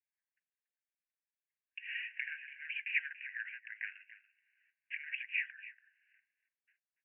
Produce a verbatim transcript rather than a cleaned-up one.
Because it's more secure to put your home in Colorado. It's more secure.